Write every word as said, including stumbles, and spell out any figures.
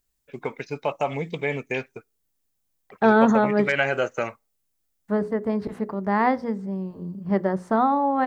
Porque eu preciso passar muito bem no texto. Eu preciso passar Aham, muito mas bem na redação. você tem dificuldades em redação